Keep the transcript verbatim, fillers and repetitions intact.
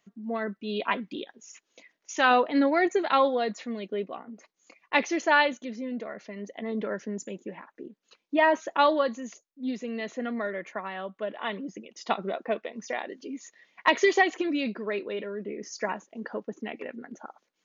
more be ideas. So in the words of Elle Woods from Legally Blonde, exercise gives you endorphins, and endorphins make you happy. Yes, Elle Woods is using this in a murder trial, but I'm using it to talk about coping strategies. Exercise can be a great way to reduce stress and cope with negative mental health.